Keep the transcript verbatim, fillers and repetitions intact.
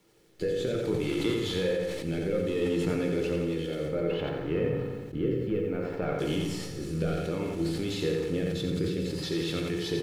Też trzeba powiedzieć, że na grobie nieznanego żołnierza w Warszawie jest jedna z tablic z datą ósmego sierpnia tysiąc osiemset sześćdziesiątego trzeciego